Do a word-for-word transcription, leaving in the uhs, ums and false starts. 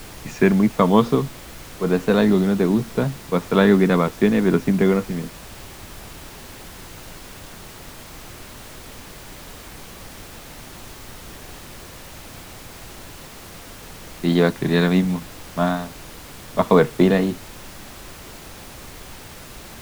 y ser muy famoso por hacer algo que no te gusta o hacer algo que te apasione pero sin reconocimiento. Y yo escribiría lo mismo, más bajo perfil ahí.